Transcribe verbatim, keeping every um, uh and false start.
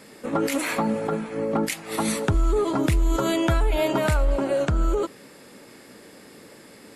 Ooh, no, you know.